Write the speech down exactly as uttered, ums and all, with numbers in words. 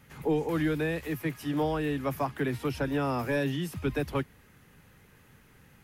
aux, aux Lyonnais, effectivement, et il va falloir que les Sochaliens réagissent, peut-être